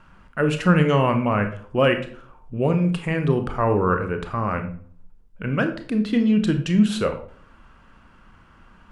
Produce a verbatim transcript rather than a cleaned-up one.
I was turning on my light one candle power at a time, and meant to continue to do so.